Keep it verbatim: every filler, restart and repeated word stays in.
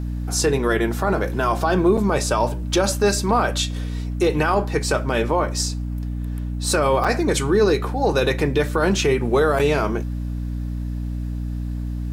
sitting right in front of it. Now, if I move myself just this much, it now picks up my voice. So I think it's really cool that it can differentiate where I am.